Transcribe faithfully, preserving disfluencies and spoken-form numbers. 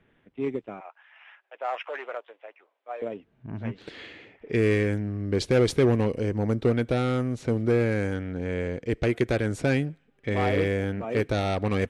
Etiek eta eta asko liberatzen zaitu, bai, bai. bai. E, bestea beste, bueno, e, momentu honetan zeunden e, epaiketaren zain, e, bai, bai. eta, bueno,